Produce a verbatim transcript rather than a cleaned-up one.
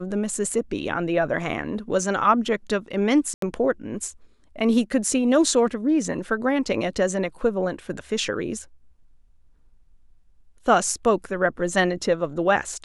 The Mississippi, on the other hand, was an object of immense importance, and he could see no sort of reason for granting it as an equivalent for the fisheries. Thus spoke the representative of the West.